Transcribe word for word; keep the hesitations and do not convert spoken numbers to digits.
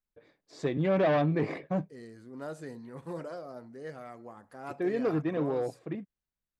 Señora bandeja. Es una señora bandeja, aguacate, Estoy viendo que tiene huevos arroz. fritos.